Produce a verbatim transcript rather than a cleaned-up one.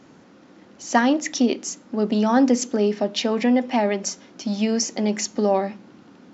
Science kits will be on display for children and parents to use and explore.